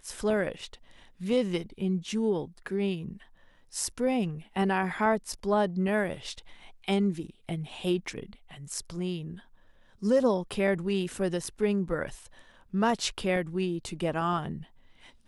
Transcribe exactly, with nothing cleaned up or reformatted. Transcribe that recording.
flourished, vivid in jeweled green. Spring, and our heart's blood nourished, envy and hatred and spleen. Little cared we for the spring birth, much cared we to get on.